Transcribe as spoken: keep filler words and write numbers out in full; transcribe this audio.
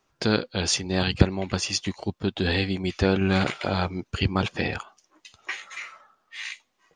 Sinner, également bassiste du groupe de heavy metal Primal Fear.